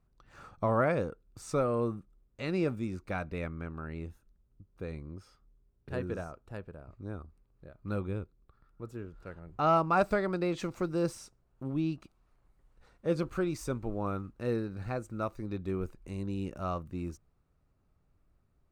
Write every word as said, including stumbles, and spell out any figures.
All right. So any of these goddamn memory things. Type is, it out. Type it out. Yeah. Yeah. No good. What's your third recommendation? Uh, my third recommendation for this week is a pretty simple one. It has nothing to do with any of these